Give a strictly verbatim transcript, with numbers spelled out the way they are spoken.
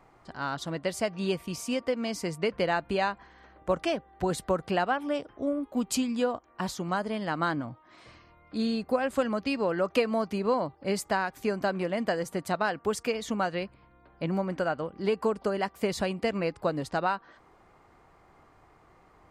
a someterse a diecisiete meses de terapia. ¿Por qué? Pues por clavarle un cuchillo a su madre en la mano. ¿Y cuál fue el motivo? Lo que motivó esta acción tan violenta de este chaval, pues que su madre, en un momento dado, le cortó el acceso a Internet cuando estaba